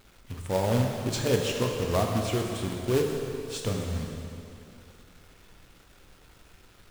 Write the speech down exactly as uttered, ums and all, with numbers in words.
In falling, its head struck the rocky surface of the cliff, stunning him.